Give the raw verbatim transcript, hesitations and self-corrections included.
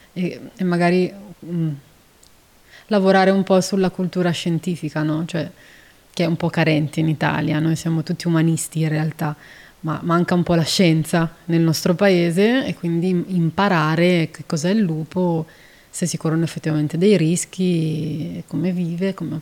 e, e magari mh, lavorare un po' sulla cultura scientifica, no? Cioè, che è un po' carente in Italia, noi siamo tutti umanisti in realtà, ma manca un po' la scienza nel nostro paese e quindi imparare che cos'è il lupo, se si corrono effettivamente dei rischi, come vive, come